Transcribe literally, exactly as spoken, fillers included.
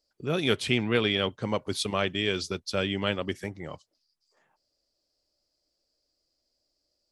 they'll let your team really, you know, come up with some ideas that uh, you might not be thinking of.